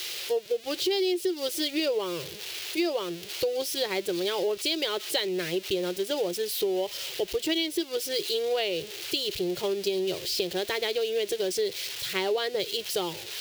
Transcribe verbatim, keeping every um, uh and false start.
我我不确定是不是越往越往都市还怎么样，我今天没有站哪一边哦，只是我是说，我不确定是不是因为地坪空间有限，可是大家又因为这个是台湾的一种